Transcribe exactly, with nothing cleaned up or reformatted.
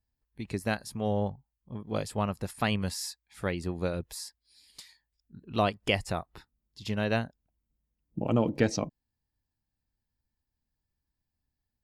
because that's more, well, it's one of the famous phrasal verbs, like get up. Did you know that? Well, I know what get up.